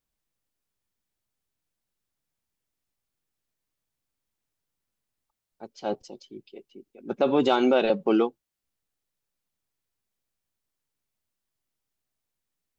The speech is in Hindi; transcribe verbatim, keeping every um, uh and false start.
अच्छा अच्छा, ठीक है ठीक है, मतलब वो जानवर है, बोलो।